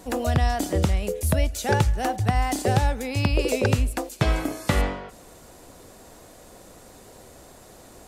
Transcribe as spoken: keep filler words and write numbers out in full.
Another name, switch up the batteries.